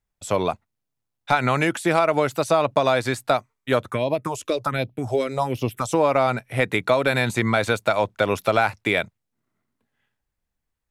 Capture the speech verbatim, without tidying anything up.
tasolla. Hän on yksi harvoista salpalaisista, jotka ovat uskaltaneet puhua noususta suoraan heti kauden ensimmäisestä ottelusta lähtien.